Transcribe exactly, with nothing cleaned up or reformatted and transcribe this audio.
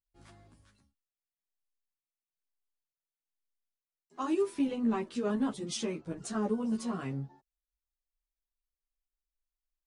Are you feeling like you are not in shape and tired all the time?